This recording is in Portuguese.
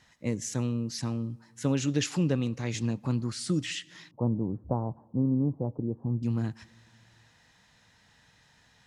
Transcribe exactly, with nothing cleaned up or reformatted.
São, são, são ajudas fundamentais na, quando surge, quando está na iminência a criação de uma